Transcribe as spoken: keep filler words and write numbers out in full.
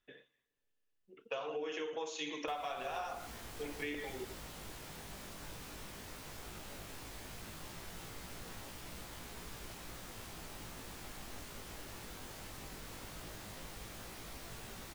Então, hoje eu consigo trabalhar um emprego